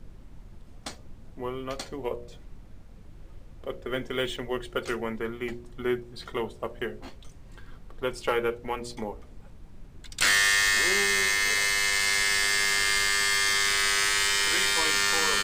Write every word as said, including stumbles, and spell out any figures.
Well, not too hot. But the ventilation works better when the lid, lid is closed up here. But let's try that once more.